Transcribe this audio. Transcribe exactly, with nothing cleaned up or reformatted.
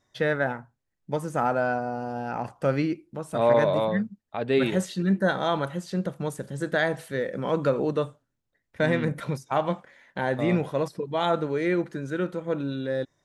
شارع، باصص على على الطريق، بص على الحاجات اه دي، اه، فاهم؟ ما عادية. تحسش ان انت اه ما تحسش ان انت في مصر، تحس ان انت قاعد في مأجر اوضه، فاهم؟ امم. انت واصحابك قاعدين اه. وخلاص فوق بعض، وايه، وبتنزلوا تروحوا